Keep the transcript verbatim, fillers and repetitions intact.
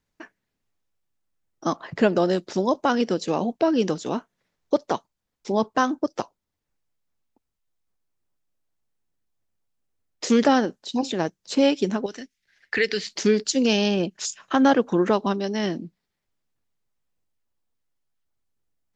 어, 그럼 너는 붕어빵이 더 좋아? 호빵이 더 좋아? 호떡. 붕어빵, 호떡. 둘 다 사실 나 최애긴 하거든? 그래도 둘 중에 하나를 고르라고 하면은